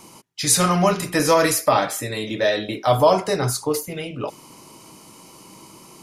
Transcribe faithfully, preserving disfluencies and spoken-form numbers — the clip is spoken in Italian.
Ci sono molti tesori sparsi nei livelli, a volte nascosti nei blocchi.